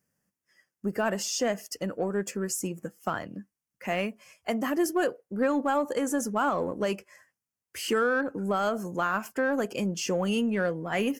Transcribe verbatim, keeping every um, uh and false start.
We got to shift in order to receive the fun. Okay. And that is what real wealth is as well. Like pure love, laughter, like enjoying your life